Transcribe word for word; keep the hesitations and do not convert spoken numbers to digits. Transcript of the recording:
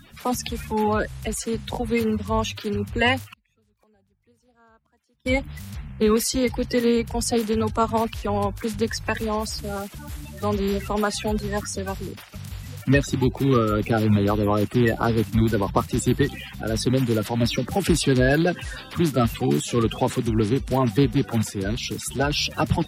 Je pense qu'il faut essayer de trouver une branche qui nous plaît, quelque chose qu'on a du plaisir à pratiquer, et aussi écouter les conseils de nos parents qui ont plus d'expérience dans des formations diverses et variées. Merci beaucoup euh, Karine Mayer d'avoir été avec nous, d'avoir participé à la semaine de la formation professionnelle. Plus d'infos sur le w w w point v b point c h slash apprentissage.